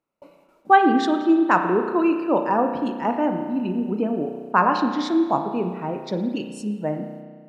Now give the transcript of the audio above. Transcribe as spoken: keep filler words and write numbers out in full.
欢迎收听 W Q E Q L P F M 一零五点五法拉盛之声广播电台整点新闻。